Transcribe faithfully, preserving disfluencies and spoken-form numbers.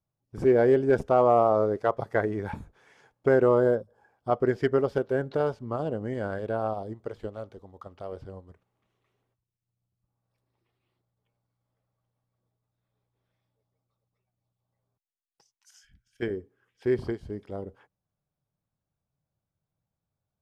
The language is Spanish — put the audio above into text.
Sí, ahí él ya estaba de capa caída. Pero eh, a principios de los setenta, madre mía, era impresionante cómo cantaba ese hombre. Sí, sí, sí, sí, claro.